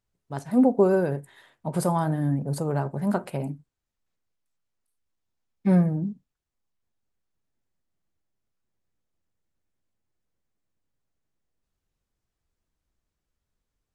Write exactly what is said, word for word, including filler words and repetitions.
맞아. 행복을 어, 구성하는 요소라고 생각해. 음,